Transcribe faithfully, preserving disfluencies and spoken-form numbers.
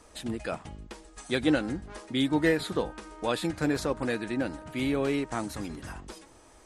십니까? 여기는 미국의 수도 워싱턴에서 보내드리는 브이오에이 방송입니다.